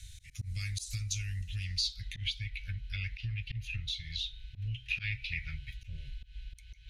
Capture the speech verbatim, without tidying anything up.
It combines Tangerine Dream's acoustic and electronic influences more tightly than before.